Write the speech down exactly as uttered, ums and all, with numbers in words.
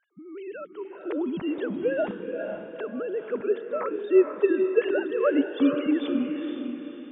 मेरा तो खून ही जम गया जब मैंने कब्रिस्तान से दिल दहलाने वाली चीखें सुनी।